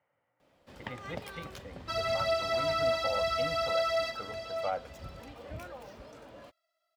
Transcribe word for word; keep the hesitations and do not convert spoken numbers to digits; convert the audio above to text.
It is this teaching that man's reason or intellect is corrupted by the